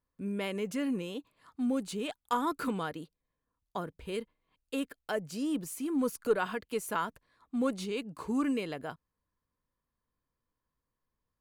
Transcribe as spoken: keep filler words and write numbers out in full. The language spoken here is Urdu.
مینیجر نے مجھے آنکھ ماری اور پھر ایک عجیب سی مسکراہٹ کے ساتھ مجھے گھورنے لگا۔